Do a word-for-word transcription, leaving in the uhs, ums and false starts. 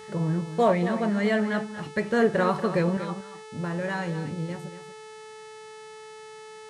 como en un hobby, ¿no? Cuando hay algún aspecto del trabajo que uno valora y, y le hace